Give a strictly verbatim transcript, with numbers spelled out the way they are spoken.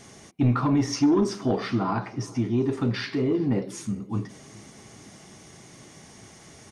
Im Kommissionsvorschlag ist die Rede von Stellnetzen und